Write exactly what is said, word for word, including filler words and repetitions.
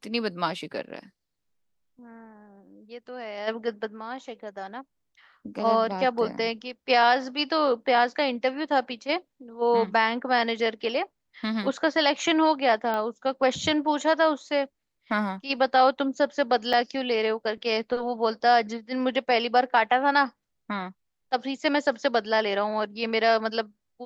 इतनी बदमाशी कर रहा है। हम्म ये तो है, अब गद- बदमाश है गधा ना। गलत और क्या बात है। बोलते हैं कि प्याज भी तो, प्याज का इंटरव्यू था पीछे, वो हम्म बैंक मैनेजर के लिए। हम्म हम्म, उसका सिलेक्शन हो गया था, उसका क्वेश्चन पूछा था उससे हाँ हाँ कि बताओ तुम सबसे बदला क्यों ले रहे हो करके, तो वो बोलता जिस दिन मुझे पहली बार काटा था ना, हाँ। तभी से मैं सबसे बदला ले रहा हूँ, और ये मेरा मतलब